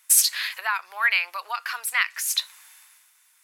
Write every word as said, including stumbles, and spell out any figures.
that morning. But what comes next?